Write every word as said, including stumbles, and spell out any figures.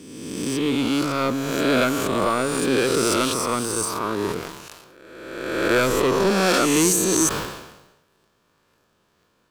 Ja, vollkommen am nächsten ist